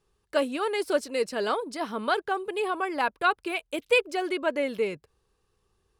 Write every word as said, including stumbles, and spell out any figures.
कहियो नहि सोचने छलहुँ जे हमर कम्पनी हमर लैपटॉपकेँ एतेक जल्दी बदलि देत।